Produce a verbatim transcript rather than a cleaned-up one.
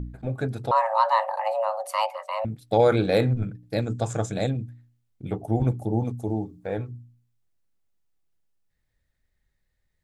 ممكن تطور على الوضع اللي اوريدي موجود ساعتها، فاهم؟ تطور العلم، تعمل طفرة في العلم لقرون القرون القرون، فاهم؟